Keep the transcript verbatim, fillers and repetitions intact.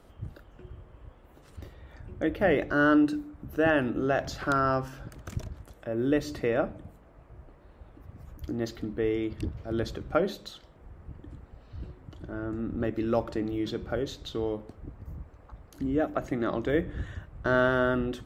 Okay, and then let's have a list here, and this can be a list of posts, um, maybe logged in user posts, or yep, I think that'll do. And